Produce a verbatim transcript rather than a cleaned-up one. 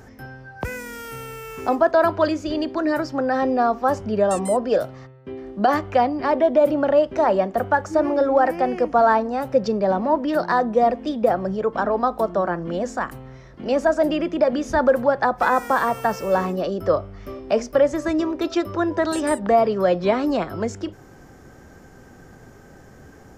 Empat orang polisi ini pun harus menahan nafas di dalam mobil. Bahkan ada dari mereka yang terpaksa mengeluarkan kepalanya ke jendela mobil agar tidak menghirup aroma kotoran Mesa. Mesa sendiri tidak bisa berbuat apa-apa atas ulahnya itu. Ekspresi senyum kecut pun terlihat dari wajahnya meski